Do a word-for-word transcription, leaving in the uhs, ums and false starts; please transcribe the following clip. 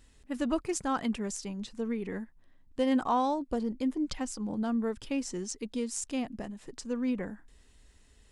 If the book is not interesting to the reader, then in all but an infinitesimal number of cases it gives scant benefit to the reader.